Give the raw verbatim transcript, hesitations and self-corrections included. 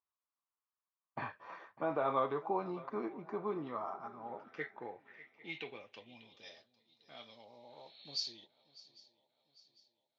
なんであの、旅行に行く行く分には、あの、結構いいとこだと思うので、あの、もし